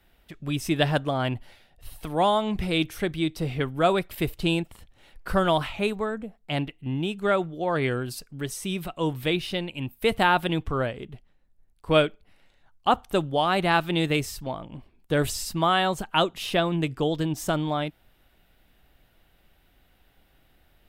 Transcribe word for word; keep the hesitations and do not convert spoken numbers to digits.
we see the headline, Throng Pay Tribute to Heroic fifteenth. Colonel Hayward and Negro warriors receive ovation in Fifth Avenue parade. Quote, up the wide avenue they swung. Their smiles outshone the golden sunlight.